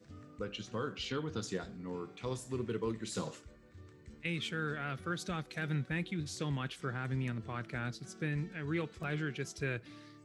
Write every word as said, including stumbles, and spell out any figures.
Let's just start. Share with us, Yatin, or tell us a little bit about yourself. Hey, sure. Uh, first off, Kevin, thank you so much for having me on the podcast. It's been a real pleasure just to